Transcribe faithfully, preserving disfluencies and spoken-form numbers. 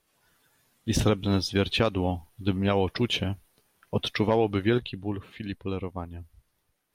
I srebrne zwierciadło, gdyby miało czucie, odczuwałoby wielki ból w chwili polerowania.